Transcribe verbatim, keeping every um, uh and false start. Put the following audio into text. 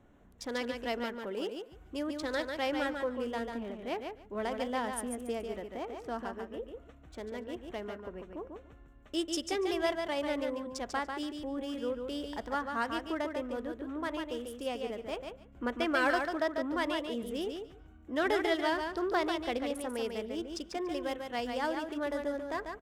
ಚೆನ್ನಾಗಿ ಫ್ರೈ ಮಾಡ್ಕೊಳ್ಳಿ. ನೀವು ಚೆನ್ನಾಗಿ ಫ್ರೈ ಮಾಡ್ಕೊಂಡಿಲ್ಲ ಅಂತ ಹೇಳಿದ್ರೆ ಒಳಗೆಲ್ಲ ಹಸಿ ಹಸಿಯಾಗಿರುತ್ತೆ. ಸೊ ಹಾಗಾಗಿ ಚೆನ್ನಾಗಿ ಫ್ರೈ ಮಾಡ್ಕೋಬೇಕು. ಈ ಚಿಕನ್ ಲಿವರ್ ಫ್ರೈನ ನೀವು ಚಪಾತಿ, ಪೂರಿ, ರೋಟಿ ಅಥವಾ ಹಾಗೆ ಕೂಡ ತಿನ್ಬೋದು. ತುಂಬಾನೇ ಟೇಸ್ಟಿಯಾಗಿರುತ್ತೆ ಮತ್ತೆ ಮಾಡೋದು ಕೂಡ ತುಂಬಾನೇ ಈಸಿ. ನೋಡಿದ್ರಲ್ವಾ, ತುಂಬಾನೇ ಕಡಿಮೆ ಸಮಯದಲ್ಲಿ ಚಿಕನ್ ಲಿವರ್ ಫ್ರೈ ಯಾವ ರೀತಿ ಮಾಡೋದು ಅಂತ.